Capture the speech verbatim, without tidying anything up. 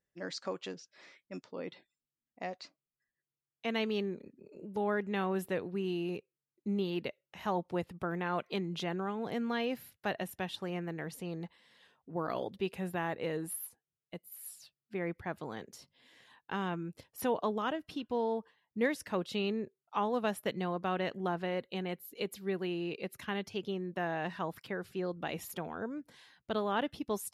nurse coaches employed at. And I mean, Lord knows that we need help with burnout in general in life, but especially in the nursing world, because that is, it's very prevalent. Um, so a lot of people, nurse coaching, all of us that know about it love it. And it's, it's really, it's kind of taking the healthcare field by storm, but a lot of people